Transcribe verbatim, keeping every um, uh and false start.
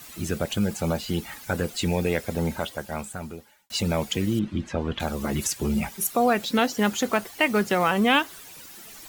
i zobaczymy, co nasi adepci Młodej Akademii Hashtag Ensemble się nauczyli i co wyczarowali wspólnie. Społeczność na przykład tego działania